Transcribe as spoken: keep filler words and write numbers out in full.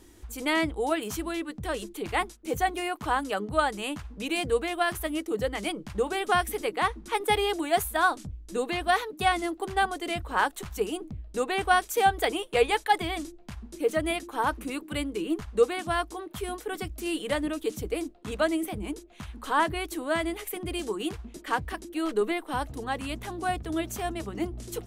지난 오월 이십오일부터 이틀간 대전교육과학연구원에 미래 노벨과학상에 도전하는 노벨과학 세대가 한자리에 모였어. 노벨과 함께하는 꿈나무들의 과학축제인 노벨과학 체험전이 열렸거든. 대전의 과학교육 브랜드인 노벨과학 꿈키움 프로젝트의 일환으로 개최된 이번 행사는 과학을 좋아하는 학생들이 모인 각 학교 노벨과학 동아리의 탐구활동을 체험해보는 축제